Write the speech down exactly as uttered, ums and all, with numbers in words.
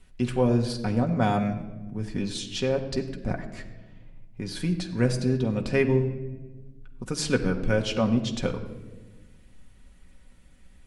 It was a young man with his chair tipped back. His feet rested on a table with a slipper perched on each toe.